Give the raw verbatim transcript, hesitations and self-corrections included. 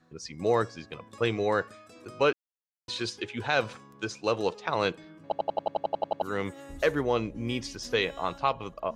to see more because he's going to play more. But it's just, if you have this level of talent room, everyone needs to stay on top of uh,